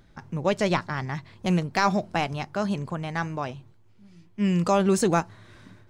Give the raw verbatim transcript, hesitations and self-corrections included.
หนูก็จะอยากอ่านนะอย่างหนึ่งเก้าหกแปดเนี่ยก็เห็นคนแนะนำบ่อยอืมก็รู้สึกว่า